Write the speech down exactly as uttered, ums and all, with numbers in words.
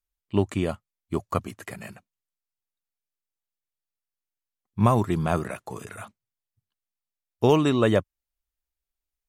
Lukija Jukka Pitkänen. Mauri Mäyräkoira. Ollilla ja